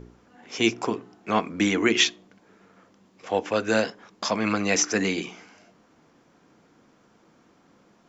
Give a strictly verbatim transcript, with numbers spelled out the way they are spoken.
he could not be reached for further comment yesterday